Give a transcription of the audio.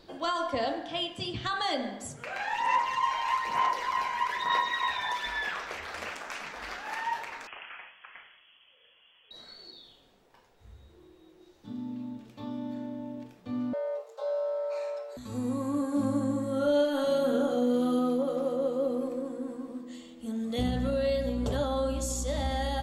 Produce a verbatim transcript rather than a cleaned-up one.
Welcome, Katie Hammond.